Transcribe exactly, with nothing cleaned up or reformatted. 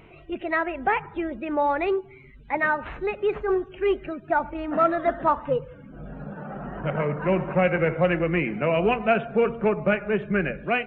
You can have it back Tuesday morning, and I'll slip you some treacle toffee in one of the pockets. Oh, don't try to be funny with me. No, I want that sports coat back this minute, right